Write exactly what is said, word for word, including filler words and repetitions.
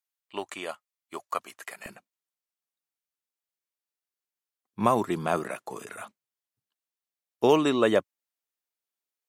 Lukija Jukka Pitkänen. Mauri Mäyräkoira. Ollilla ja